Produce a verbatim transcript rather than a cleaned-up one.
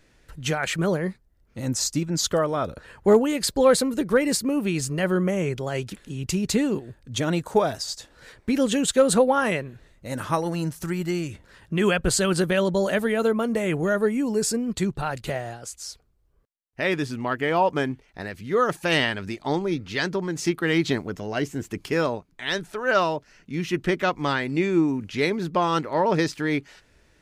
Josh Miller, and Steven Scarlatta, where we explore some of the greatest movies never made, like E T two, Johnny Quest, Beetlejuice Goes Hawaiian, and Halloween three D. New episodes available every other Monday wherever you listen to podcasts. Hey, this is Mark A. Altman, and if you're a fan of the only gentleman secret agent with a license to kill and thrill, you should pick up my new James Bond oral history,